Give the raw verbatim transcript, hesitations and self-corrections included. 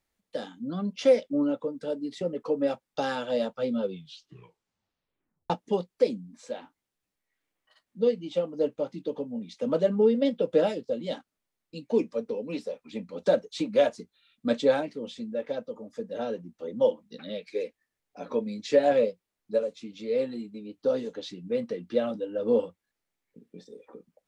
non c'è una contraddizione come appare a prima vista. A potenza, noi diciamo del Partito Comunista, ma del Movimento Operaio Italiano, in cui il Partito Comunista è così importante, sì, grazie, ma c'era anche un sindacato confederale di prim'ordine, eh, che a cominciare dalla C G I L di Di Vittorio, che si inventa il piano del lavoro. Queste,